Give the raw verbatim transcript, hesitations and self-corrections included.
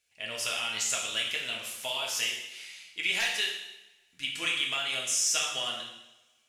and also Anish Sabalenka, the number five seed. If you had to be putting your money on someone